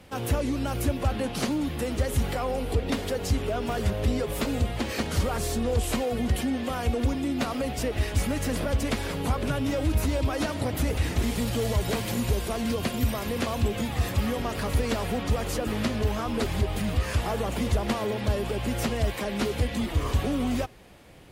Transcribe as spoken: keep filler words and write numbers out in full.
I tell you nothing but the truth, and Jessica uncle did touch it, Emma, you be a fool. Crash no soul with two mine, winning a mention, snitches better, Pabnania with you, my young quartet. Even though I want to the value of me, my name, Mamobi, Nyoma Cafe, I hope to actually know Mohammed, you be. I repeat, I'm all on my repeat, can you get it?